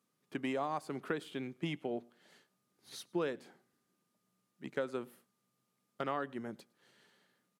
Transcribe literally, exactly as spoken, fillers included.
to be awesome Christian people split because of an argument.